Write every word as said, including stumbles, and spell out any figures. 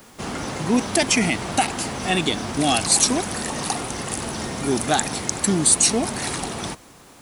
Good, touch your hand, back. And again, one stroke. Go back, two stroke.